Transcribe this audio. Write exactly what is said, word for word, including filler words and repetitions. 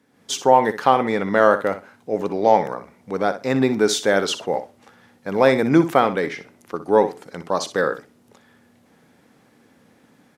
strong economy in America over the long run without ending this status quo and laying a new foundation for growth and prosperity.